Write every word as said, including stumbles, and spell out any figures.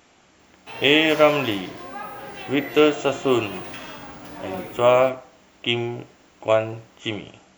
A. Ramli, Victor Sassoon and Chua Gim Guan Jimmy.